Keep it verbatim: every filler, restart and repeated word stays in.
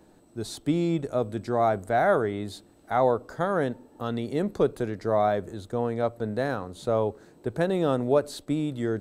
the speed of the drive varies, our current on the input to the drive is going up and down. So depending on what speed your